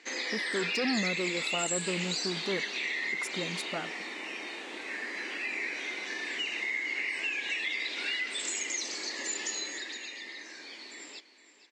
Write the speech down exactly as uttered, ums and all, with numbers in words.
"If they didn't murder your father, they know who did," exclaimed Sprout.